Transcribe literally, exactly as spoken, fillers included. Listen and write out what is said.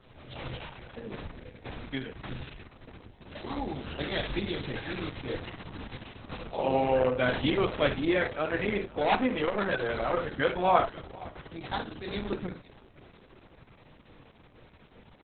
Good. Ooh, again, videotape, videotape. Oh, that he looks like E X underneath, blocking the overhead there. That was a good block. He hasn't been able to